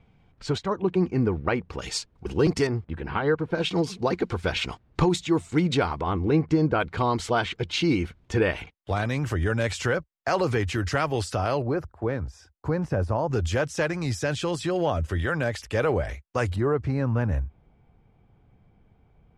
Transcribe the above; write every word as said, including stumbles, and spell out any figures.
So start looking in the right place. With LinkedIn, you can hire professionals like a professional. Post your free job on linkedin.com slash achieve today. Planning for your next trip? Elevate your travel style with Quince. Quince has all the jet-setting essentials you'll want for your next getaway, like European linen,